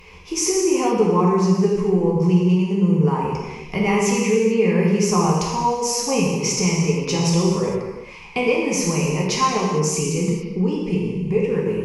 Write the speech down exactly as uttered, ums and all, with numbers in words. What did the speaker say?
He soon beheld the waters of the pool gleaming in the moonlight, and as he drew near he saw a tall swing standing just over it, and in the swing a child was seated, weeping bitterly.